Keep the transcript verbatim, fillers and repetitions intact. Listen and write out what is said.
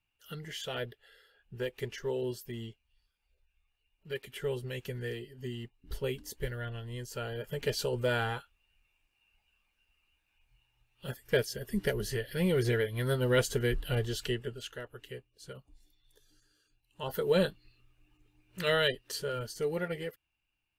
underside that controls the that controls making the the plate spin around on the inside. I think I sold that. I think that's I think that was it. I think it was everything, and then the rest of it I just gave to the scrapper kid. So off it went. All right. Uh, so what did I get?